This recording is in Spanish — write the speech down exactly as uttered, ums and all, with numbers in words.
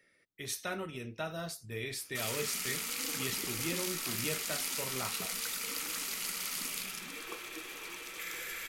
Están orientadas de este a oeste y estuvieron cubiertas por lajas.